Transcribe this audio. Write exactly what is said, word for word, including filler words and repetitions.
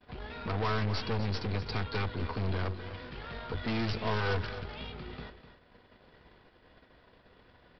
My wiring still needs to get tucked up and cleaned up, but these are